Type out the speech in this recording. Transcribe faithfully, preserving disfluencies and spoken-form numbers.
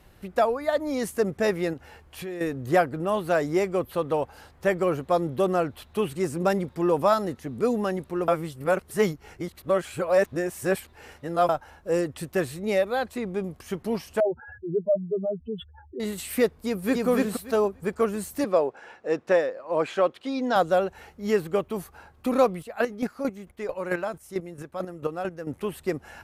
szpitalu. Ja nie jestem pewien, czy diagnoza jego co do tego, że pan Donald Tusk jest manipulowany, czy był manipulowany, i ktoś czy też nie. Raczej bym przypuszczał, że pan Donald Tusk świetnie wykorzystał, wykorzystywał te ośrodki i nadal jest gotów tu robić. Ale nie chodzi tutaj o relacje między panem Donaldem Tuskiem